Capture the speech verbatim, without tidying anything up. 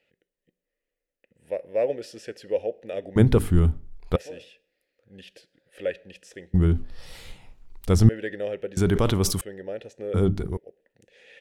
wa- warum ist das jetzt überhaupt ein Argument dafür, dass ich nicht, vielleicht nichts trinken will? Da sind wir wieder genau halt bei dieser Debatte, was du vorhin gemeint hast, ne? Äh,